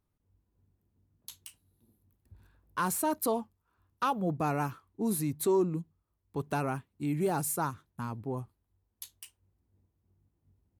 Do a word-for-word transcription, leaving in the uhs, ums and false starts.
Asatọ amụbara ụzọ itoolu pụtara iri asaa na abụọ.